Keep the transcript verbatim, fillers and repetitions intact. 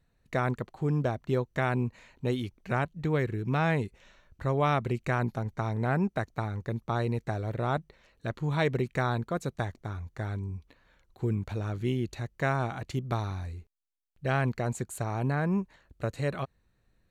การกับคุณแบบเดียวกันในอีกรัฐด้วยหรือไม่เพราะว่าบริการต่างๆนั้นแตกต่างกันไปในแต่ละรัฐและผู้ให้บริการก็จะแตกต่างกันคุณพลาวีแท็กก้าอธิบายด้านการศึกษานั้นประเทศ